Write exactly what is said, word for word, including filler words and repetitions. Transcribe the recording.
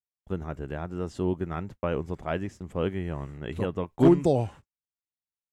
drin hatte. Der hatte das so genannt bei unserer dreißigsten Folge hier. Und hier der Gunther.